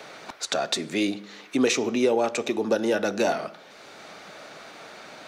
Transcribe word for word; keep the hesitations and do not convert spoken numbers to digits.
Star T V imeshuhudia watu wakigombania dagaa